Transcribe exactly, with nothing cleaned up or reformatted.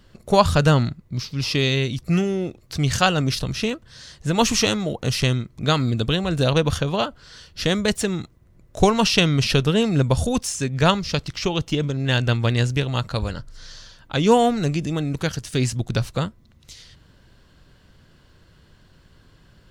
כוח אדם, בשביל שיתנו תמיכה למשתמשים, זה משהו שהם, שהם גם מדברים על זה הרבה בחברה, שהם בעצם, כל מה שהם משדרים לבחוץ, זה גם שהתקשורת תהיה בין בני אדם, ואני אסביר מה הכוונה. היום, נגיד אם אני לוקח את פייסבוק דווקא,